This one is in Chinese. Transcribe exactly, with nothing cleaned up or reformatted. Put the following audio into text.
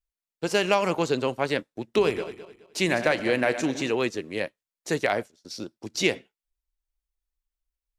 可在捞的过程中发现不对了，竟然在原来驻机的位置里面，这架 F 十四不见了。